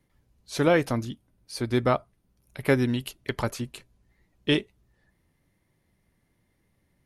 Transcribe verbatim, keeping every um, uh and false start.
Cela étant dit, ce débat, académique et pratique, est